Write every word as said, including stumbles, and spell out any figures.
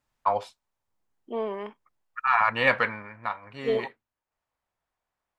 House อืมอ่าอันนี้เป็นหนังที่อืม